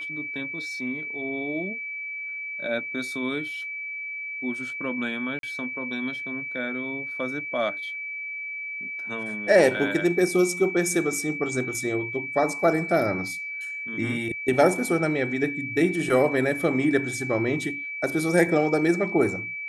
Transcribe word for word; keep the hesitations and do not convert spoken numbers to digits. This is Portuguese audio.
do tempo, sim, ou é, pessoas cujos problemas são problemas que eu não quero fazer parte. Então, É, porque é. tem pessoas que eu percebo assim, por exemplo, assim, eu tô com quase quarenta anos. Uhum, E tem várias pessoas na minha vida que, desde jovem, né, família principalmente, as pessoas reclamam da mesma coisa.